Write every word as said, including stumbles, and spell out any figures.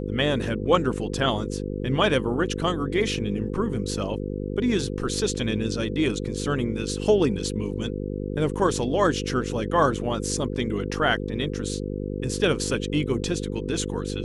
The man had wonderful talents and might have a rich congregation and improve himself, but he is persistent in his ideas concerning this holiness movement, and of course a large church like ours wants something to attract and interest instead of such egotistical discourses.